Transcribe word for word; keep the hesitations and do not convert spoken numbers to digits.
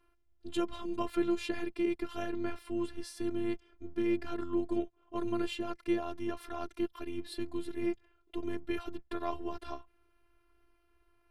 جب ہم بفیلو شہر کے ایک غیر محفوظ حصے میں بے گھر لوگوں اور منشیات کے عادی افراد کے قریب سے گزرے تو میں بے حد ڈرا ہوا تھا۔